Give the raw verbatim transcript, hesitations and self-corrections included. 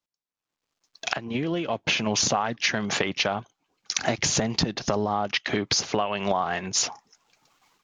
A newly optional side trim feature accented the large coupe's flowing lines.